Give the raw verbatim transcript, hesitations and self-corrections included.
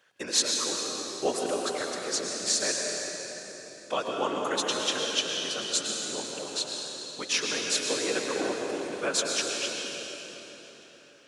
In the so-called Orthodox Catechism it is said, by the one Christian Church is understood the Orthodox, which remains fully in accord with the universal Church.